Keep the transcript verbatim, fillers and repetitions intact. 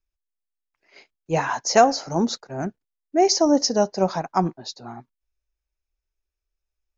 Hja hat sels weromskreaun, meastal lit se dat troch har amtners dwaan.